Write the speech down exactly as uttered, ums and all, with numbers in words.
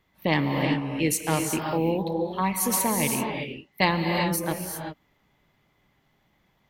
family is of the old high society families of